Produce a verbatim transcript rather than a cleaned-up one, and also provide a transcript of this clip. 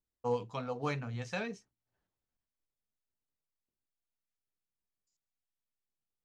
o con lo bueno, ya sabes.